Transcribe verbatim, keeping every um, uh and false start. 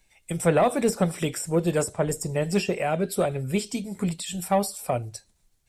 Im Verlaufe des Konflikts wurde das palästinensische Erbe zu einem wichtigen politischen Faustpfand.